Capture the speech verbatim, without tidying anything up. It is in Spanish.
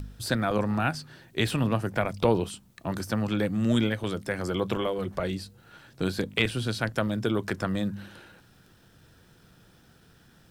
senador más, eso nos va a afectar a todos, aunque estemos le- muy lejos de Texas, del otro lado del país. Entonces, eso es exactamente lo que también